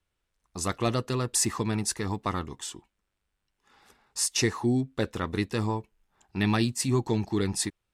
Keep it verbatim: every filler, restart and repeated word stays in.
zakladatele psychomenického paradoxu. Z Čechů Petra Britého, nemajícího konkurenci